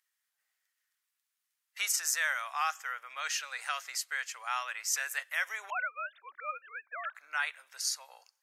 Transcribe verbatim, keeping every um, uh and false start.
Pete Scazzero, author of Emotionally Healthy Spirituality, says that every one of us will go through a dark night of the soul.